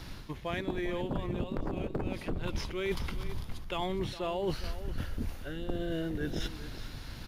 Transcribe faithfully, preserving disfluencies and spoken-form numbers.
We're finally over on the other side where I can head straight down south, and it's